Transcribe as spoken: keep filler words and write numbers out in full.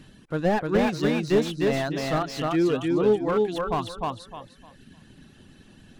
For that, For that reason, this man sought to do as little work as possible.